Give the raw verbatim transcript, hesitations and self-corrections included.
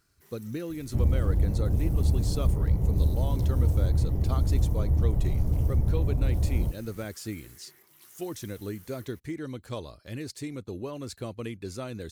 But millions of Americans are needlessly suffering from the long-term effects of toxic spike protein from COVID nineteen and the vaccines. Fortunately, Doctor Peter McCullough and his team at the Wellness Company designed their